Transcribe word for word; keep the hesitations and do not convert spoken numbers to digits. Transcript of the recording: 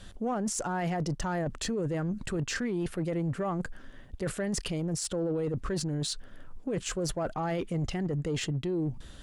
Once I had to tie up two of them to a tree for getting drunk. Their friends came and stole away the prisoners, which was what I intended they should do.